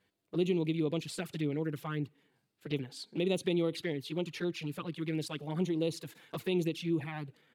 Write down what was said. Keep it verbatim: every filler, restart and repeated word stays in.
Religion will give you a bunch of stuff to do in order to find forgiveness. Maybe that's been your experience. You went to church and you felt like you were given this like laundry list of, of things that you had